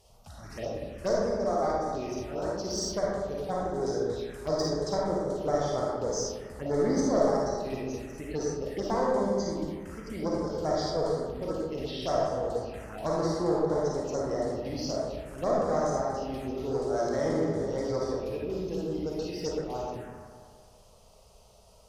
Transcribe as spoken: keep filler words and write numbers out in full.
Okay? Third thing that I like to do is I like to strap the capitalism onto the top of the flash like this. And the reason I like to do this is because if I want to quickly lift the flash off and put it in shelf or on the floor pointing at somebody, I can do so. A lot of guys like to use the little uh, landing the heads off it. It really doesn't, you've got two separate items.